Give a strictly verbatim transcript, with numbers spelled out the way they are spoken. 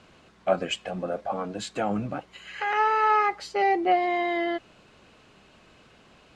Others stumbled upon the stone by accident.